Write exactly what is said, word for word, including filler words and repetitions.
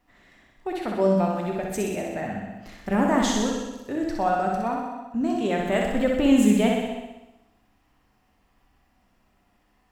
hogyha gond van mondjuk a cégedben. Ráadásul őt hallgatva megérted, hogy a pénzügyek